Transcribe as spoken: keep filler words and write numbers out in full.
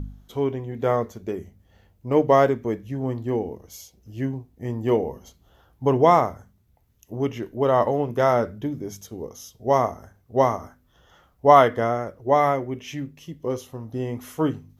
Who's holding you down today? Nobody but you and yours. You and yours. But why would you, would our own God do this to us? Why? Why? Why, God? Why would you keep us from being free?